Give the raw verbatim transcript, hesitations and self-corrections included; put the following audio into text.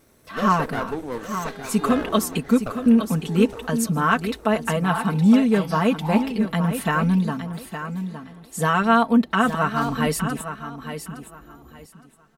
Hagar. Sie kommt aus Ägypten und lebt als Magd bei einer Familie weit weg in einem fernen Land. Sarah und Abraham heißen die.